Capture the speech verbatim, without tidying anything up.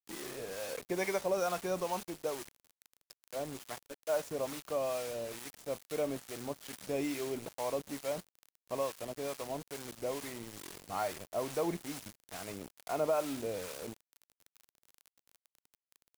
كده كده خلاص انا كده ضمنت الدوري فاهم، مش محتاج بقى سيراميكا يكسب بيراميدز الماتش الجاي والحوارات دي فاهم، خلاص انا كده ضمنت ان الدوري معايا او الدوري في ايدي. يعني انا بقى